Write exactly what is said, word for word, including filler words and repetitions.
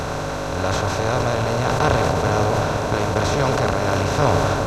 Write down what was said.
La sociedad madrileña ha recuperado la inversión que realizó